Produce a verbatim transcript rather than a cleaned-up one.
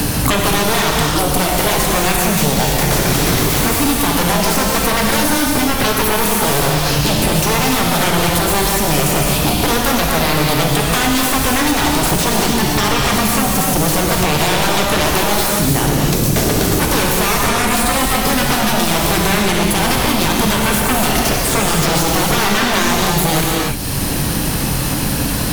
Colpevole inoltre deve esponersi in Giubert. Facilitato da Giuseppe Calabrese, il primo prete forestiero, il più giovane a operare la chiesa arsenese. Il prete, naturale di ventotto anni, è stato nominato ufficialmente pari ad un Santissimo Salvatore alla Molecolare della Messina. La chiesa ha rischiato di una pandemia tra due anni iniziale premiato da Mascomercio. Sono Giuseppe Calabrese.